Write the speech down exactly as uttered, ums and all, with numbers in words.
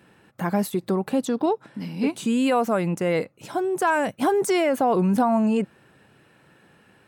나갈 수 있도록 해주고 네. 뒤이어서 이제 현장 현지에서 음성이